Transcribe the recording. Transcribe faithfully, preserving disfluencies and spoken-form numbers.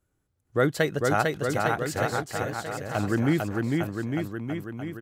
Rotate the tap, rotate the tap, and remove and remove and remove and remove and remove.